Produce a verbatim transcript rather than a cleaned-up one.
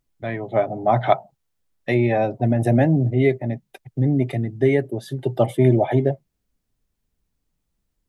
ايوه فعلا معاك حق. هي زمان زمان هي كانت مني كانت ديت وسيله الترفيه الوحيده